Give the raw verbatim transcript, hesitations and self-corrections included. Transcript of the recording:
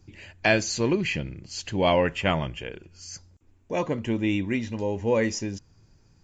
as solutions to our challenges. Welcome to the Reasonable Voices